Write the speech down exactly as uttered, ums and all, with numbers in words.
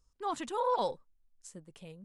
"Not at all," said the king.